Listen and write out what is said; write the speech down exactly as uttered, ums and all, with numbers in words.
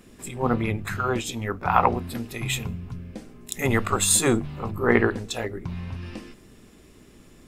if you want to be encouraged in your battle with temptation and your pursuit of greater integrity.